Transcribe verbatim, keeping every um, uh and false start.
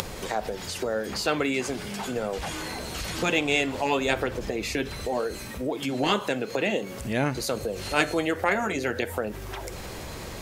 happens, where somebody isn't, you know, putting in all the effort that they should, or what you want them to put in yeah. to something. Like when your priorities are different,